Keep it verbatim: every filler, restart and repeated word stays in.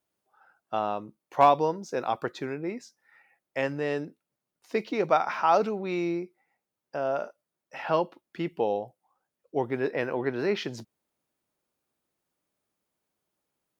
um, problems and opportunities, and then thinking about how do we uh, help people organi- and organizations